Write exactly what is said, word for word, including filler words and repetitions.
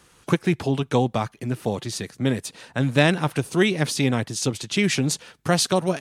quickly pulled a goal back in the forty-sixth minute. And then, after three F C United substitutions, Prescott were